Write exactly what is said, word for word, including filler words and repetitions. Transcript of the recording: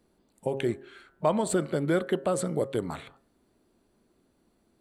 Ok, vamos a entender qué pasa en Guatemala.